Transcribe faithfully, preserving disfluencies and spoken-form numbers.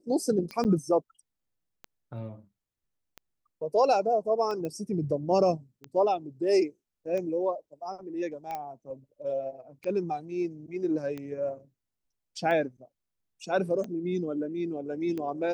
نص الامتحان بالظبط. اه فطالع بقى طبعا نفسيتي متدمره وطالع متضايق، فاهم اللي هو طب اعمل ايه يا جماعه؟ طب آه اتكلم مع مين؟ مين اللي هي مش عارف بقى، مش عارف اروح لمين ولا مين ولا مين، وعمال